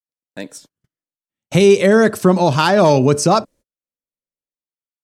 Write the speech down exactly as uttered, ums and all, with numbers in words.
Thanks. Hey, Eric from Ohio. What's up?